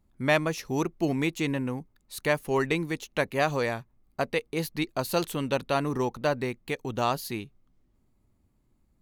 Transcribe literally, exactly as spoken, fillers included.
ਮੈਂ ਮਸ਼ਹੂਰ ਭੂਮੀ ਚਿੰਨ੍ਹ ਨੂੰ ਸਕੈਫੋਲਡਿੰਗ ਵਿੱਚ ਢੱਕਿਆ ਹੋਇਆ ਅਤੇ ਇਸ ਦੀ ਅਸਲ ਸੁੰਦਰਤਾ ਨੂੰ ਰੋਕਦਾ ਦੇਖ ਕੇ ਉਦਾਸ ਸੀ।